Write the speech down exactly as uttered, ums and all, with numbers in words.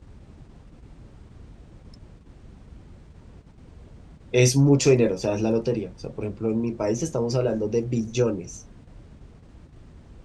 Es mucho dinero, o sea, es la lotería. O sea, por ejemplo, en mi país estamos hablando de billones.